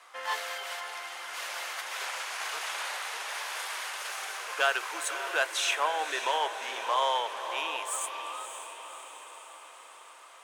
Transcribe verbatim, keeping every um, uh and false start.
در حضورت شام ما بیمار نیست.